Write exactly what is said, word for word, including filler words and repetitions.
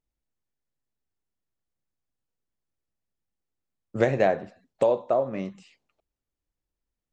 Verdade. Totalmente.